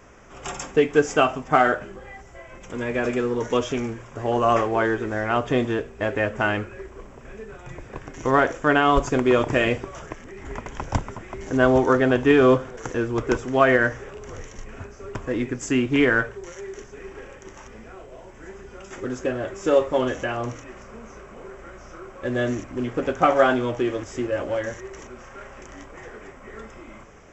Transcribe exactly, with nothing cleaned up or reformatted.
take this stuff apart, and I got to get a little bushing to hold all the wires in there, and I'll change it at that time. But right for now, it's going to be okay. And then what we're going to do is with this wire that you can see here, we're just going to silicone it down. And then when you put the cover on, you won't be able to see that wire.